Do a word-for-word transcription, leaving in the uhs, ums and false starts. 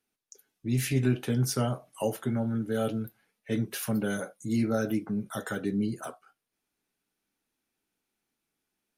Wie viele Tänzer aufgenommen werden, hängt von der jeweiligen Akademie ab.